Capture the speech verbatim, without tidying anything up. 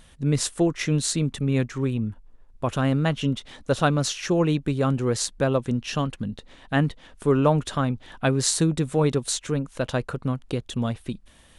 The misfortune seemed to me a dream, but I imagined that I must surely be under a spell of enchantment, and for a long time I was so devoid of strength that I could not get to my feet.